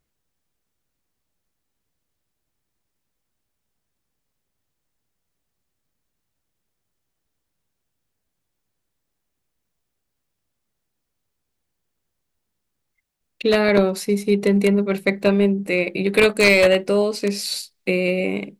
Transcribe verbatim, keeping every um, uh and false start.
Claro, sí, sí, te entiendo perfectamente. Yo creo que de todos es, eh,